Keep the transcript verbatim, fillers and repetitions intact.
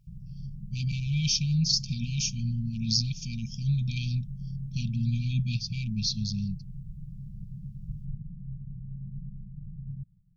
و برای شانس تلاش و مبارزه فراخوان می‌دهند تا دنیای بهتر بسازند.